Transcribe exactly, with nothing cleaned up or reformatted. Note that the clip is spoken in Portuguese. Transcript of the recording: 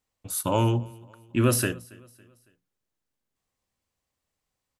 Sol. E você?